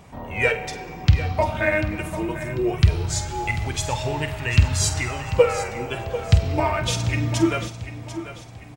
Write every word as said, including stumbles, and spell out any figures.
Yet, a band full of warriors, in which the holy flames still burned, marched into the... Into the